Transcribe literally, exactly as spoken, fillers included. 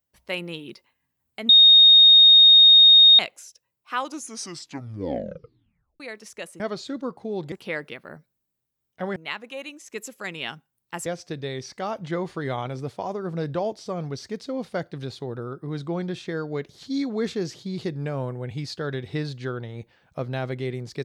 they need. And next, how does the system work? We are discussing we have a super cool g- caregiver. And we're navigating schizophrenia. As guest today, Scott Joffrion is the father of an adult son with schizoaffective disorder who is going to share what he wishes he had known when he started his journey of navigating schizophrenia.